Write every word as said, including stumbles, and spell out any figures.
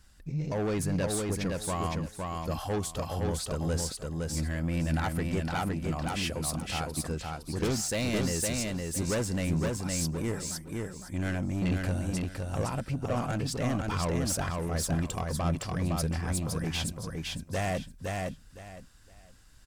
always end up always switching end up from, from the host to host to list to list. You know what I mean? And I forget that I'm even on the show sometimes because what they're saying is is resonating resonating weird. You know what I mean? Because a lot of people don't understand the power of sacrifice when you talk about dreams and aspirations. That that that.